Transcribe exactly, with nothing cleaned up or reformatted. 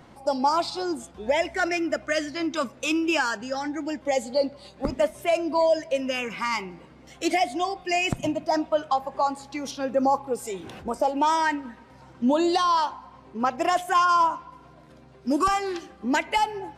The marshals welcoming the President of India, the Honorable President, with a Sengol in their hand. It has no place in the temple of a constitutional democracy. Musalman, Mullah, Madrasa, Mughal, Mutton,